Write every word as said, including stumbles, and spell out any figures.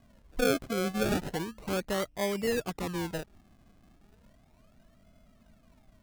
Please listen for the audio of the